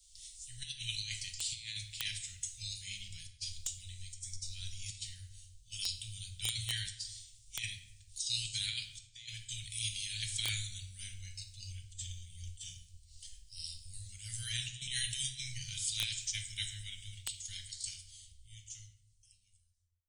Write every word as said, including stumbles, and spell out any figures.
You really would have liked it can capture a twelve eighty by seven twenty, makes things a lot easier. What I'll do, what I've done here is hit it, close it out, save it to an A V I file, and then right away upload it to YouTube. Uh, or whatever engine you're using, uh, Flash, whatever you want to do to keep track of stuff. YouTube